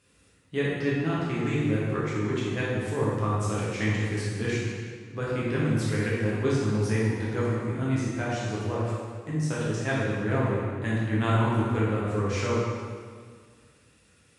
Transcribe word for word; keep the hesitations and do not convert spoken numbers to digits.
Yet did not he leave that virtue which he had before upon such a change of his condition, but he demonstrated that wisdom was able to govern the uneasy passions of life in such as have it in reality, and do not only put it on for a show.